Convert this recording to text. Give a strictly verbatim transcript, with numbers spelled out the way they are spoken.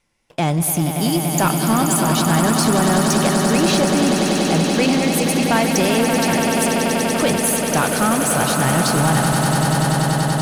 N C E dot com slash nine oh two one oh to get free shipping and three hundred sixty-five day returns. Quince dot com slash nine oh two one oh.